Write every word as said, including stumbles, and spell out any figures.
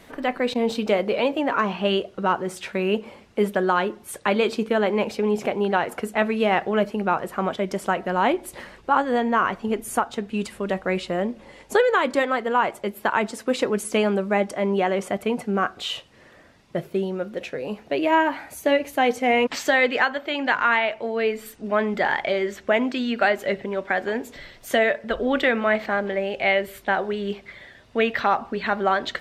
The decoration she did. The only thing that I hate about this tree is the lights. I literally feel like next year we need to get new lights, because every year all I think about is how much I dislike the lights. But other than that, I think it's such a beautiful decoration. It's not even that I don't like the lights, it's that I just wish it would stay on the red and yellow setting to match the theme of the tree. But yeah, so exciting. So the other thing that I always wonder is, when do you guys open your presents? So the order in my family is that we wake up, we have lunch,